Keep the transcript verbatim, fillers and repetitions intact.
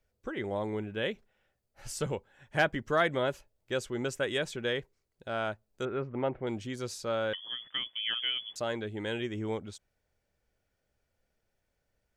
Pretty long-winded day. So, happy Pride Month. Guess we missed that yesterday. Uh, this is the month when Jesus uh, signed to humanity that he won't just